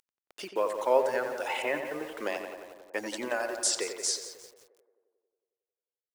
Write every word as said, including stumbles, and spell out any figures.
People have called him the handsomest man in the United States.